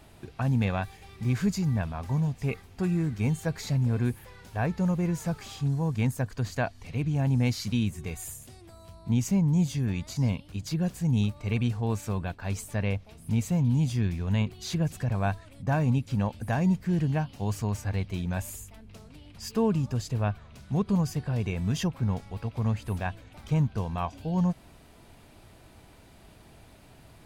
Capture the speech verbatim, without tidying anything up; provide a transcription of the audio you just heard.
アニメは理不尽な孫の手という原作者によるライトノベル作品を原作としたテレビアニメシリーズです。にせんにじゅういちねんいちがつにテレビ放送が開始され、にせんにじゅうよねんしがつからはだいにきのだいにクールが放送されています。ストーリーとしては、元の世界で無職の男の人が剣と魔法の